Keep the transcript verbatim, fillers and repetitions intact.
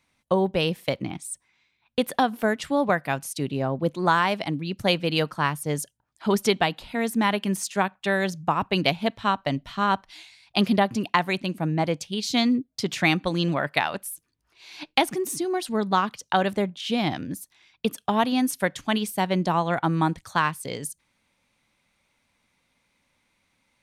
Obey Fitness. It's a virtual workout studio with live and replay video classes hosted by charismatic instructors, bopping to hip hop and pop, and conducting everything from meditation to trampoline workouts. As consumers were locked out of their gyms, its audience for twenty-seven dollars a month classes